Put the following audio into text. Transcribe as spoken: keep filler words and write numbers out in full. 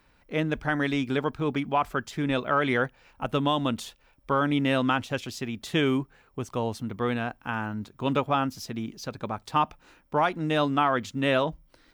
In the Premier League, Liverpool beat Watford two nil earlier. At the moment, Burnley nil, Manchester City two, with goals from De Bruyne and Gundogan. So City set to go back top. Brighton nil, Norwich nil.